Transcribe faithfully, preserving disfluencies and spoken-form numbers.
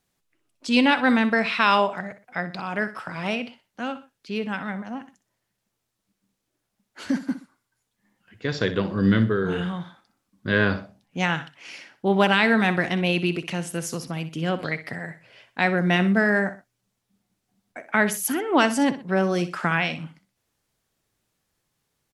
Do you not remember how our, our daughter cried, though? Do you not remember that? I guess I don't remember. Wow. Yeah. Yeah. Well, what I remember, and maybe because this was my deal breaker, I remember our son wasn't really crying.